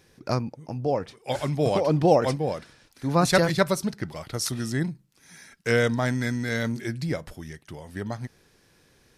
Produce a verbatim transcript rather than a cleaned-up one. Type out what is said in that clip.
ähm, on board. On board. on board. On board. Du warst ich habe ja hab was mitgebracht, hast du gesehen? Äh, meinen äh, Dia-Projektor. Wir machen